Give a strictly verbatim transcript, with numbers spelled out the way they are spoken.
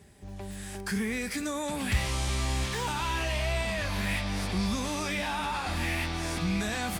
Крикну Алілуя, не